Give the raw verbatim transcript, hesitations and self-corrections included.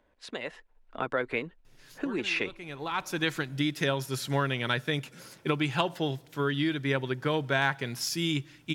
Smith, I broke in. Who is she? We're looking at lots of different details this morning, and I think it'll be helpful for you to be able to go back and see